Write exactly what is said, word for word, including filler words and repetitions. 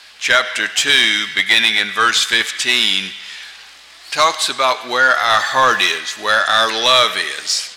chapter two, beginning in verse fifteen, talks about where our heart is, where our love is.